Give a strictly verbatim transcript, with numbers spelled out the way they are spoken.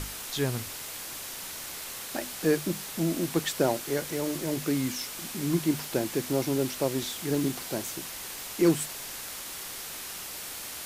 de género? Bem, uh, o, o, o Paquistão é, é, um, é um país muito importante, é que nós não damos talvez grande importância. É o